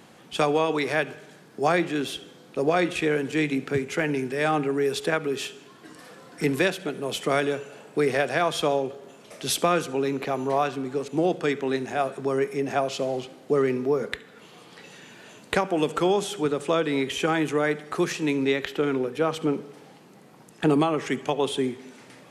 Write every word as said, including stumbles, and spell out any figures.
So while we had wages, the wage share and G D P trending down to re-establish investment in Australia, we had household disposable income rising because more people in, were in households were in work. Coupled, of course, with a floating exchange rate cushioning the external adjustment and a monetary policy